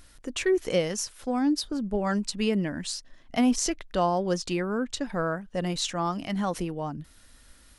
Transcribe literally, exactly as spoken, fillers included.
The truth is, Florence was born to be a nurse, and a sick doll was dearer to her than a strong and healthy one.